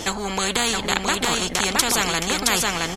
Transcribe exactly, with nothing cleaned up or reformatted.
Yahoo mới đây đã bác bỏ ý kiến cho rằng là nước này